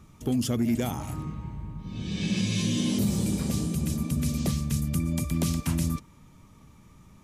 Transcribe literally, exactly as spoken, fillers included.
Responsabilidad.